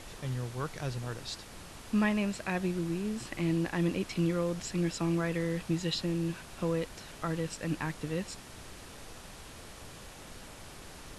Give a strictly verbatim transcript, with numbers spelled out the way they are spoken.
and your work as an artist. My name's Abby Louise, and I'm an eighteen-year-old singer-songwriter, musician, poet, artist, and activist.